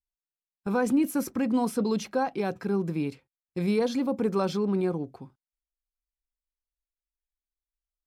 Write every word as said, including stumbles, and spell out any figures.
Возница спрыгнул с облучка и открыл дверь. Вежливо предложил мне руку.